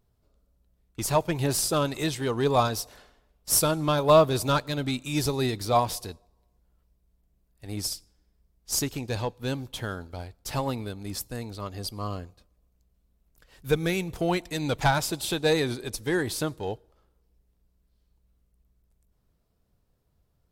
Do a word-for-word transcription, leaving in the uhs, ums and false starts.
He's helping his son Israel realize, son, my love is not going to be easily exhausted. And he's seeking to help them turn by telling them these things on his mind. The main point in the passage today is it's very simple.